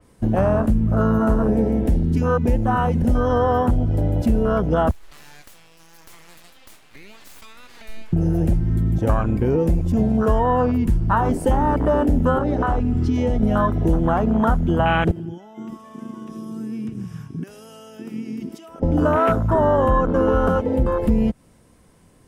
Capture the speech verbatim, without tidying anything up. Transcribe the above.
Em ơi, chưa biết ai thương, chưa gặp người tròn đường chung lối, ai sẽ đến với anh chia nhau cùng ánh mắt làn môi. Đời chót lỡ cô đơn khi